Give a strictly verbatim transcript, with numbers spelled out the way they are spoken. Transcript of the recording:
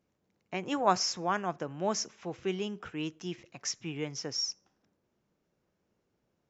and it was one of the most fulfilling creative experiences.